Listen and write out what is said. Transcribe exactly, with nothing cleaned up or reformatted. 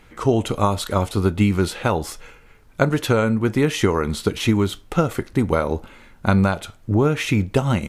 called to ask after the diva's health, and returned with the assurance that she was perfectly well, and that, were she dying,